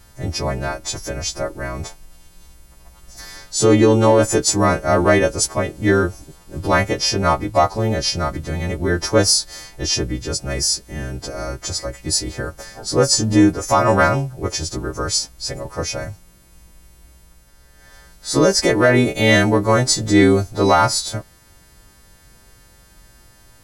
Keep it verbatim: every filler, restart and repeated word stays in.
and join that to finish that round. So you'll know if it's run, uh, right at this point. Your blanket should not be buckling. It should not be doing any weird twists. It should be just nice and uh, just like you see here. So let's do the final round, which is the reverse single crochet. So let's get ready, and we're going to do the last